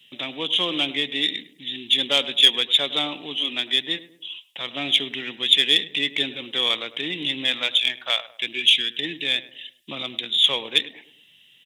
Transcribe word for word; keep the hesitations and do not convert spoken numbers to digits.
Dangpocho Nangedi, Jinda the Cheba Chazan, Uzu Nangedi, Tardan Shudu Bochere, taken them to Alate, Nimela Chenka, Tendishu, Malam de Sore.